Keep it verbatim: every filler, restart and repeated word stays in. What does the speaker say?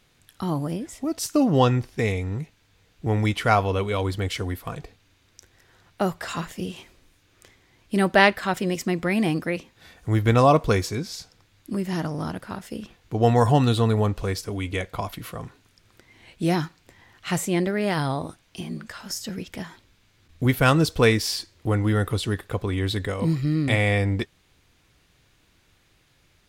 Always. What's the one thing when we travel that we always make sure we find? Oh, coffee. You know, bad coffee makes my brain angry. And we've been a lot of places. We've had a lot of coffee. But when we're home, there's only one place that we get coffee from. Yeah. Hacienda Real in Costa Rica. We found this place when we were in Costa Rica a couple of years ago. Mm-hmm. And